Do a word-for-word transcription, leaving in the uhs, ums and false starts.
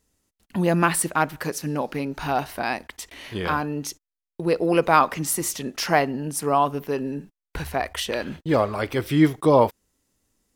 we are massive advocates for not being perfect. Yeah. And we're all about consistent trends rather than perfection. Yeah, like if you've got